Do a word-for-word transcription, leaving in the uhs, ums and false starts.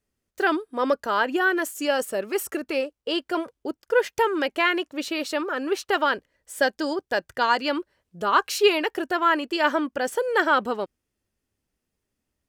मित्रं मम कार्यानस्य सर्विस् कृते एकम् उत्कृष्टं मेक्यानिक् विशेषम् अन्विष्टवान्, स तु तत्कार्यं दाक्ष्येण कृतवान् इति अहं प्रसन्नः अभवम्।